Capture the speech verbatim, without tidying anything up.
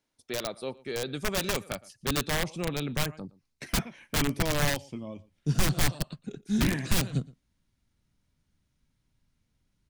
spelats. Och eh, du får välja upp Fats. Vill du ta Arsenal eller Brighton? Jag vill ta Arsenal.